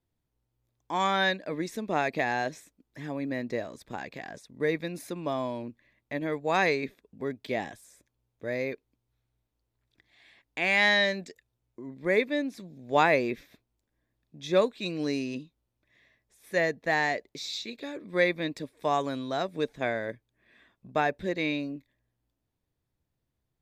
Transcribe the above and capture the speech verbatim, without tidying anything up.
on a recent podcast, Howie Mandel's podcast, Raven-Symoné and her wife were guests, right? And Raven's wife jokingly said that she got Raven to fall in love with her by putting